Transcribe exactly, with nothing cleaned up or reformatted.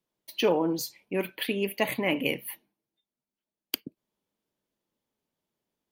Jones yw'r prif dechnegydd.